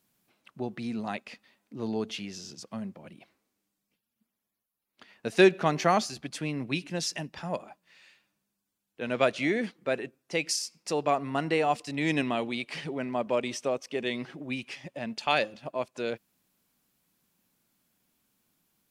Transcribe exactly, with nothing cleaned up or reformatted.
will be like the Lord Jesus' own body. The third contrast is between weakness and power. Don't know about you, but it takes till about Monday afternoon in my week when my body starts getting weak and tired after